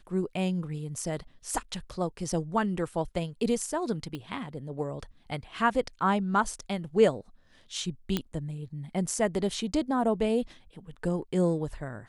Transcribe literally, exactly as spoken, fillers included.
grew angry and said, "Such a cloak is a wonderful thing. It is seldom to be had in the world, and have it I must and will." She beat the maiden, and said that if she did not obey, it would go ill with her.